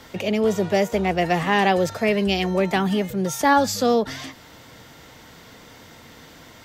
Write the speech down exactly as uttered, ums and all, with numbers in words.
And it was the best thing I've ever had. I was craving it, and we're down here from the south, so